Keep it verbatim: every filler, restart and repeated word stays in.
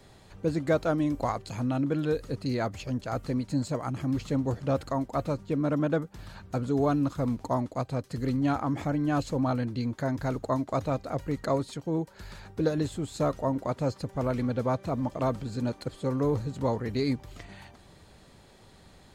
بزقاتامي انقو عبصحنا نبل اتي ابشعنجات مئتين سبعة وخمسين بوحدات قانقواتات جمر مدب ابزوان خم قانقواتات تقرينيا امحرنيا سومالن دين كان كال قانقواتات افريقا وسيخو بالعلي سوسا قانقواتات تفلالي مدبات اب مقراب بزنة تفسرلو هزباو ريدي